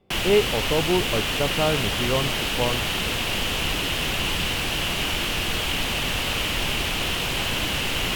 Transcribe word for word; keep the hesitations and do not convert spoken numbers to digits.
এই অতবোৰ অত্যাচাৰ নিপীড়ন শোষণ